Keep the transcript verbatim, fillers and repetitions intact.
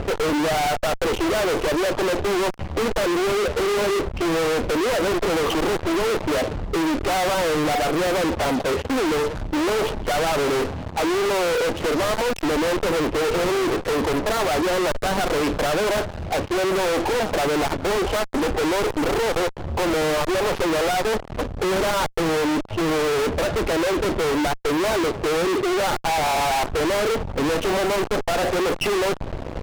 en la atrocidades que había cometido, y también el que tenía dentro de su residencia, ubicada en la barriada El Campesino, los cadáveres. Allí lo observamos momentos en que él se encontraba allá en la caja registradora haciendo compra de las bolsas de color rojo, como habíamos señalado, era eh, que prácticamente pues, las señales que él iba a poner en ese momento para que los chinos